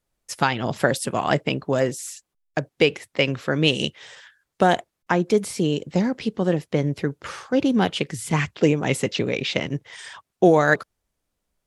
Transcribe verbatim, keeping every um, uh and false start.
final, first of all, I think was a big thing for me. But I did see there are people that have been through pretty much exactly my situation, or